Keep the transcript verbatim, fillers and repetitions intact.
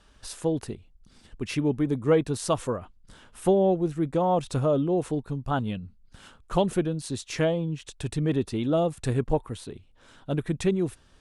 faulty, but she will be the greater sufferer. For, with regard to her lawful companion, confidence is changed to timidity, love to hypocrisy, and a continual